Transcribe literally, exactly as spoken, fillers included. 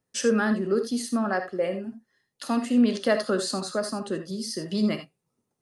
chemin du lotissement La Plaine, trente-huit mille quatre cent soixante-dix Vinay.